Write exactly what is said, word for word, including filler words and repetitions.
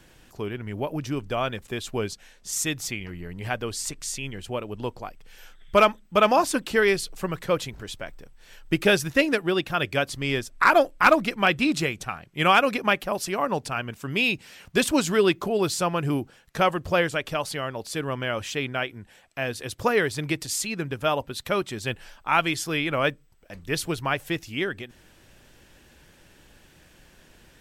included. I mean, what would you have done if this was Sid's senior year and you had those six seniors, what it would look like? But I'm but I'm also curious from a coaching perspective, because the thing that really kind of guts me is I don't I don't get my D J time. You know, I don't get my Kelsey Arnold time. And for me, this was really cool as someone who covered players like Kelsey Arnold, Sid Romero, Shea Knighton as as players and get to see them develop as coaches. And obviously, you know, I, I, this was my fifth year getting